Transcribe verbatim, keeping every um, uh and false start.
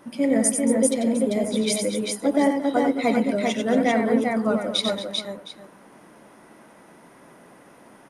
کلاس تست جدیدی از ریش داشت و در حال پدیدار شدن در محیط کار باشد.